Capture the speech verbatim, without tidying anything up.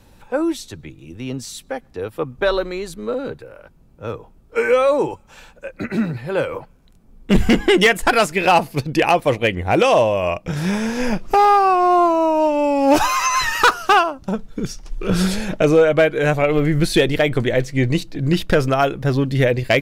Supposed to be the inspector for Bellamy's murder. Oh. Oh! Hello. Jetzt hat er's gerafft. Die Arme verschrecken. Hallo! Also, er meint, er fragt immer, wie bist du ja nicht reinkommen? Die einzige nicht, nicht Personal, Person, die hier nicht reinkommt.